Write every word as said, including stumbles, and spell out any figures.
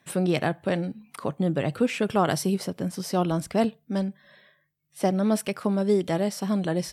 fungerar på en kort nybörjarkurs och klarar sig hyfsat en socialdanskväll. Men sen när man ska komma vidare så handlar det